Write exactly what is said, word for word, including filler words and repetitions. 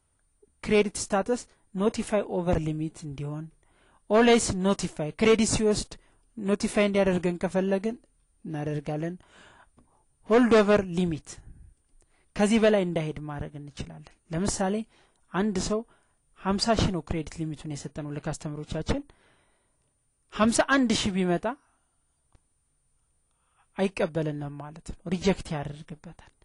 ክሬዲት ስታተስ ኖቲፋይ ኦቨር ሊሚት እንዲሆን always notify ክሬዲት ሲወስድ ኖቲፋይ እንዲያደርገን ከፈለግን እናደርጋለን ሆልድ ኦቨር ሊሚት ከዚህ በላይ እንዳይሄድ ማድረግ እንችላለን ለምሳሌ አንድ ሰው ሃምሳ ሺህ ነው ክሬዲት ሊሚቱን የሰጠነው ለካስተመሮቻችን ሃምሳ አንድ ሺህ ቢመጣ አይቀበልንም ማለት ነው ሪጀክት ያደርግበታል